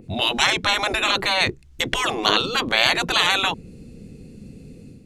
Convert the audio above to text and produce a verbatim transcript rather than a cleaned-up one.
Mobile പേയ്മെന്റുകളൊക്കെ ഇപ്പോൾ നല്ല വേഗത്തിലായല്ലോ.